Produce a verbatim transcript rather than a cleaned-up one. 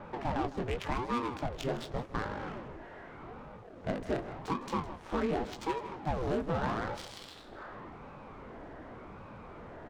has to be justified. It's a free us to deliver us.